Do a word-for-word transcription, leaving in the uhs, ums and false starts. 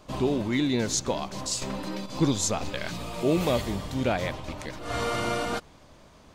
do William Scott. Cruzada, uma aventura épica.